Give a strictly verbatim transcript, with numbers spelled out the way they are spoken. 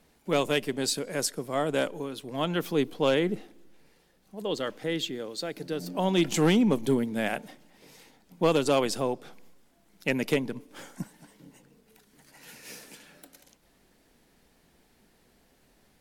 Well, thank you, Miz Escobar. That was wonderfully played. All those arpeggios, I could just only dream of doing that. Well, there's always hope in the kingdom.